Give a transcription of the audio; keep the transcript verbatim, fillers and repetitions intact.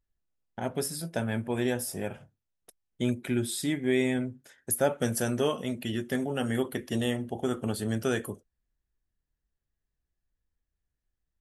Ah, pues eso también podría ser. Inclusive, estaba pensando en que yo tengo un amigo que tiene un poco de conocimiento de